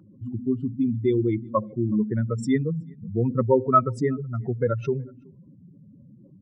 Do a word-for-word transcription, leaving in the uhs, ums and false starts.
o pulso tem de o para o que não está haciendo, bom trabalho que não está haciendo na cooperação.